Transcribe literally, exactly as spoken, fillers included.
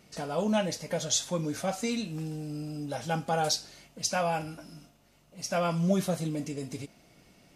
cada una. En este caso fue muy fácil, las lámparas estaban, estaban muy fácilmente identificadas.